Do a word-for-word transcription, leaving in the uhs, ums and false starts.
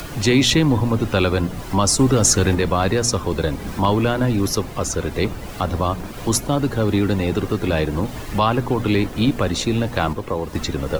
ജെയ്ഷെ മുഹമ്മദ് തലവൻ മസൂദ് അസറിന്റെ ഭാര്യ സഹോദരൻ മൗലാന യൂസഫ് അസറിന്റെ അഥവാ ഉസ്താദ് ഖൗരിയുടെ നേതൃത്വത്തിലായിരുന്നു ബാലക്കോട്ടിലെ ഈ പരിശീലന ക്യാമ്പ് പ്രവർത്തിച്ചിരുന്നത്.